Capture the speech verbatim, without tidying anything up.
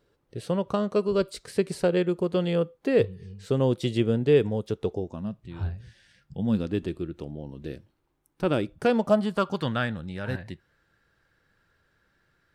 でその感覚が蓄積されることによって、うん、そのうち自分でもうちょっとこうかなっていう思いが出てくると思うので、はい、ただ一回も感じたことないのにやれって、はい、